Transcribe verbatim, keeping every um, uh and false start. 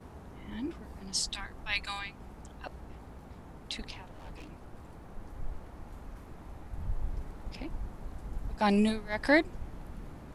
And we're going to start by going up to cataloging. Okay. Click on New Record.